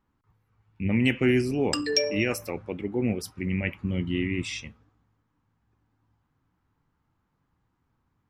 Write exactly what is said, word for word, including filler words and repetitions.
Но мне повезло, и я стал по-другому воспринимать многие вещи.